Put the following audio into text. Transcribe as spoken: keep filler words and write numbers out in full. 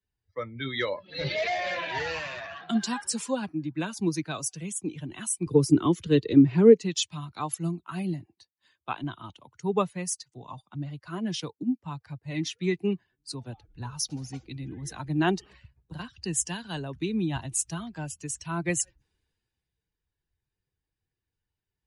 from New York. Am Tag zuvor hatten die Blasmusiker aus Dresden ihren ersten großen Auftritt im Heritage Park auf Long Island. Bei einer Art Oktoberfest, wo auch amerikanische Umpar-Kapellen spielten, so wird Blasmusik in den U S A genannt, brachte Stara Laubemia als Stargast des Tages